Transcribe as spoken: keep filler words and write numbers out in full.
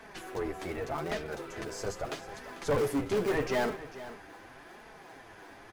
before you feed it on in the, to the system. So if you do get a jam,